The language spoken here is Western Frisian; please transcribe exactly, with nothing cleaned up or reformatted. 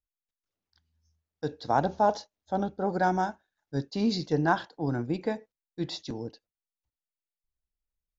It twadde part fan it programma wurdt tiisdeitenacht oer in wike útstjoerd.